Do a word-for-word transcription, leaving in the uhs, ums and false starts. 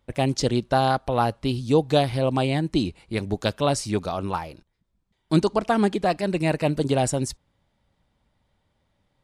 cerita pelatih Yoga Helmayanti yang buka kelas yoga online. Untuk pertama kita akan dengarkan penjelasan